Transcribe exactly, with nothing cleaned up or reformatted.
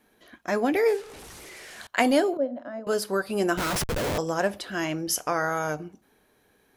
I wonder if, I know when I was working in the hospital, a lot of times our um,